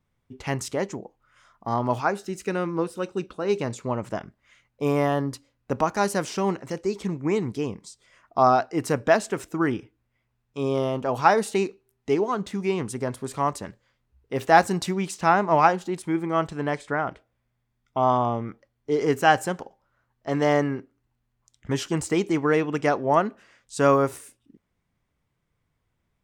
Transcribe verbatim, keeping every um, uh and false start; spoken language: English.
Big Ten schedule. Um, Ohio State's going to most likely play against one of them. And the Buckeyes have shown that they can win games. Uh, it's a best of three. And Ohio State, they won two games against Wisconsin. If that's in two weeks' time, Ohio State's moving on to the next round. Um, it, it's that simple. And then Michigan State, they were able to get one. So if